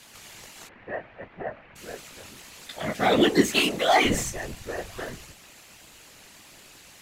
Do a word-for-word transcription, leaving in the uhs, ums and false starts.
Have fun with this game, guys!